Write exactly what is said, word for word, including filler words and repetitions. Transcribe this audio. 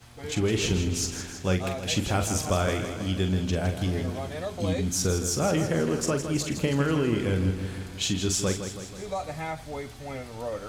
situations. Like she passes by Eden and Jackie, and Eden says, "Oh, your hair looks like Easter came early," and she just like. To about the halfway point of the rotor.